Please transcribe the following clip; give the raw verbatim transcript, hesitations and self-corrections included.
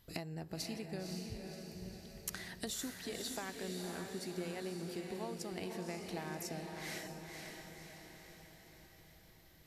en uh, basilicum. Een soepje is vaak een, een goed idee, alleen moet je het brood dan even weglaten.